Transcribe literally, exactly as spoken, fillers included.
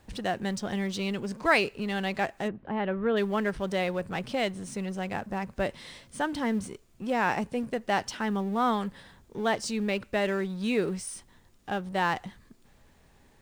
after that mental energy, and it was great, you know, and I got, I, I had a really wonderful day with my kids as soon as I got back. But sometimes, yeah, I think that that time alone lets you make better use of that